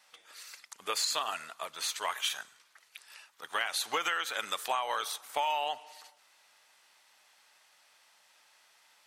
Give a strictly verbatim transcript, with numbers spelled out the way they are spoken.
the son of destruction. The grass withers and the flowers fall,